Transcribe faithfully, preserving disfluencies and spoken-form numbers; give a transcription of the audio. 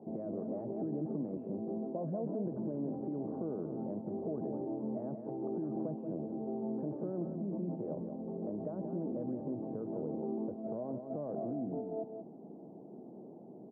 gather accurate information while helping the claimant feel heard and supported, ask clear questions, confirm key details, and document everything carefully. A strong start leads